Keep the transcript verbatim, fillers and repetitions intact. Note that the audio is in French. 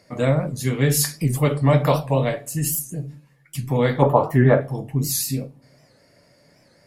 du risque étroitement corporatiste qui pourrait comporter la proposition.